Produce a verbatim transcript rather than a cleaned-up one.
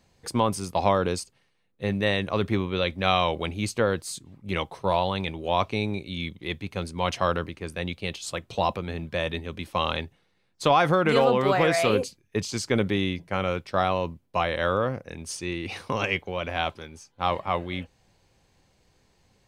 six months is the hardest. And then other people will be like, no, when he starts, you know, crawling and walking, you, it becomes much harder because then you can't just like plop him in bed and he'll be fine. So I've heard it all over the place. Right? So it's it's just going to be kind of trial by error and see like what happens, how how we